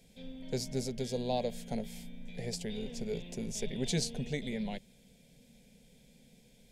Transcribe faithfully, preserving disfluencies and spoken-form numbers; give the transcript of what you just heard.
There's there's a, there's a lot of kind of history to the to the to the city, which is completely in my